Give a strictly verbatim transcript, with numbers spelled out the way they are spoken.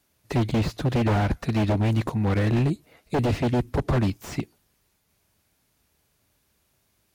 Degli studi d'arte di Domenico Morelli e di Filippo Palizzi.